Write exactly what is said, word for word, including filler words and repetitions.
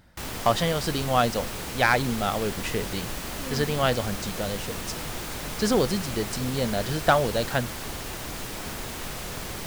好像又是另外一种压抑吗？我也不确定，这是另外一种很极端的选择。这是我自己的经验啦，就是当我在看